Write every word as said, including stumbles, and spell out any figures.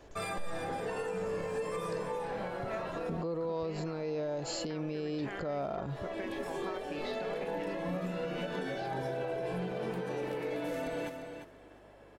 Грозная семейка.